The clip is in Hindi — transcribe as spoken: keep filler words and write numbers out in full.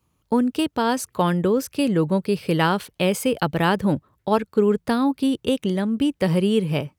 उनके पास कोंडोज़ के लोगों के खिलाफ ऐसे अपराधों और क्रूरताओं की एक लंबी तहरीर है।